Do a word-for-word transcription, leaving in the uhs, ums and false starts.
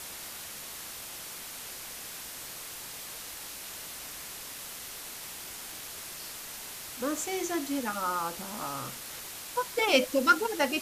Ma sei esagerata. T'ho detto, ma guarda che